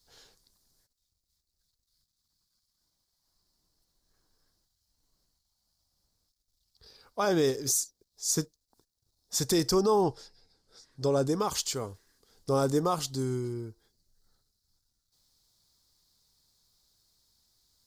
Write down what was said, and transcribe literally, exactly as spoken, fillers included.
Ouais, mais c'est- c'était étonnant dans la démarche, tu vois. Dans la démarche de...